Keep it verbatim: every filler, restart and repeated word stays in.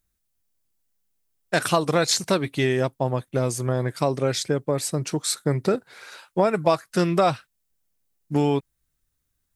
Ya kaldıraçlı tabii ki yapmamak lazım, yani kaldıraçlı yaparsan çok sıkıntı. Ama hani baktığında bu